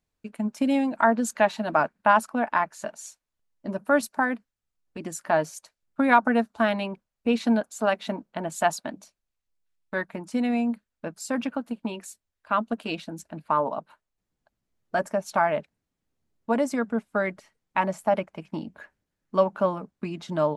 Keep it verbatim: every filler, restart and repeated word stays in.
We're continuing our discussion about vascular access. In the first part, we discussed preoperative planning, patient selection, and assessment. We're continuing with surgical techniques, complications, and follow-up. Let's get started. What is your preferred anesthetic technique? Local, regional,